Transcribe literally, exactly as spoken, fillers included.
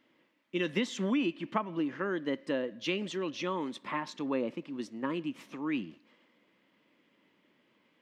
You know, this week, you probably heard that uh, James Earl Jones passed away. I think he was ninety-three.